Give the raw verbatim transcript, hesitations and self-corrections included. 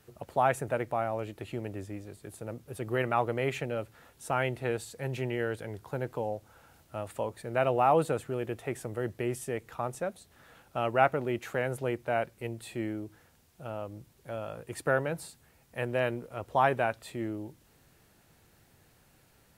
apply synthetic biology to human diseases. It's, an, it's a great amalgamation of scientists, engineers, and clinical uh, folks. And that allows us really to take some very basic concepts, uh, rapidly translate that into um, uh, experiments, and then apply that to